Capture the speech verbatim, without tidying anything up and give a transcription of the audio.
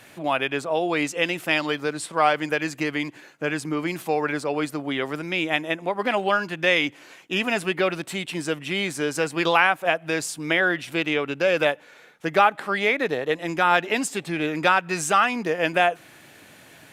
wanted is always any family that is thriving, that is giving, that is moving forward, is always the we over the me. And, and what we're going to learn today, even as we go to the teachings of Jesus, as we laugh at this marriage video today, that, that God created it and, and God instituted it and God designed it, and that